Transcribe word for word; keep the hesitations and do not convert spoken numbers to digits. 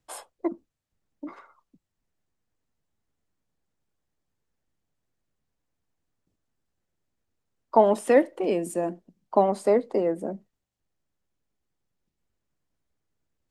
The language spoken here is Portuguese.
Com certeza, com certeza.